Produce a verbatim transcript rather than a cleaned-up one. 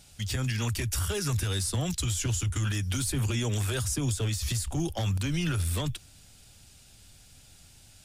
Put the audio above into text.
Week-end, une enquête très intéressante sur ce que les deux Sévriers ont versé aux services fiscaux en deux mille vingt.